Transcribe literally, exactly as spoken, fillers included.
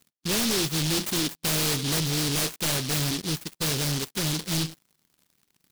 One is a Nature-inspired luxury lifestyle brand Instacart, as I understand, and